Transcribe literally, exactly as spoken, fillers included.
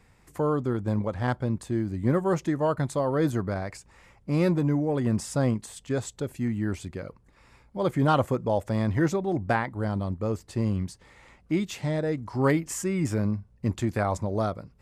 further than what happened to the University of Arkansas Razorbacks and the New Orleans Saints just a few years ago. Well, if you're not a football fan, here's a little background on both teams. Each had a great season in two thousand eleven.